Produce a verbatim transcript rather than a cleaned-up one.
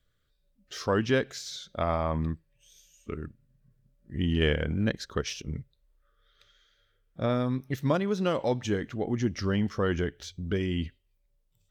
projects. Um, so yeah, next question. Um, if money was no object, what would your dream project be?